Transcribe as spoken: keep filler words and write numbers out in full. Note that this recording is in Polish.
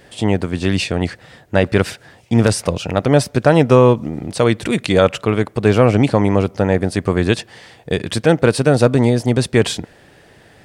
nie dowiedzieli się o nich najpierw inwestorzy. Natomiast pytanie do całej trójki, aczkolwiek podejrzewam, że Michał mi może tutaj najwięcej powiedzieć, czy ten precedens aby nie jest niebezpieczny?